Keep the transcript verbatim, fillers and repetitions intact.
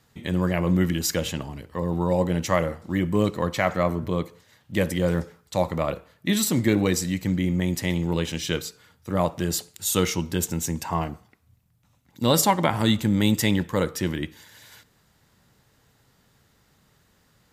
and then we're going to have a movie discussion on it. Or we're all going to try to read a book or a chapter out of a book, get together, talk about it. These are some good ways that you can be maintaining relationships throughout this social distancing time. Now let's talk about how you can maintain your productivity.